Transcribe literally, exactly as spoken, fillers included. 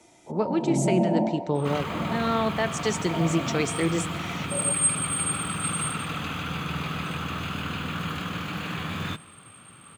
What would you say to the people who are like, no, that's just an easy choice? They're just...